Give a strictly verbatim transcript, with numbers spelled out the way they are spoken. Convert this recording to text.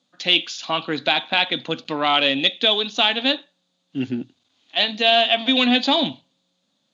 takes Honker's backpack and puts Barada and Nikto inside of it. Mm-hmm. And uh, everyone heads home.